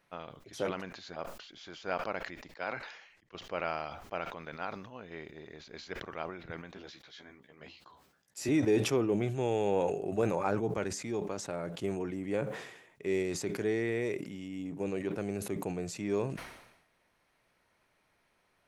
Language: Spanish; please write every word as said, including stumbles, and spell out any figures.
uh, que Exacto. solamente se da, se, se da para criticar y pues para, para condenar, ¿no? Eh, es, es deplorable realmente la situación en, en México. Sí, de hecho, lo mismo, bueno, algo parecido pasa aquí en Bolivia. Eh, se cree, y bueno, yo también estoy convencido